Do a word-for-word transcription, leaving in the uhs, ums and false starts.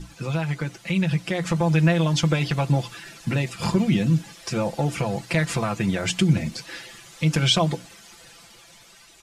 Het was eigenlijk het enige kerkverband in Nederland zo'n beetje wat nog bleef groeien, terwijl overal kerkverlating juist toeneemt. Interessant